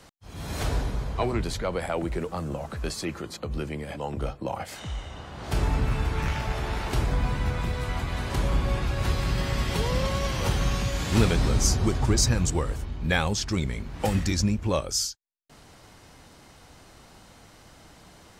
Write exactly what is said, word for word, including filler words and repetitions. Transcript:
I want to discover how we can unlock the secrets of living a longer life. Limitless with Chris Hemsworth, now streaming on Disney Plus.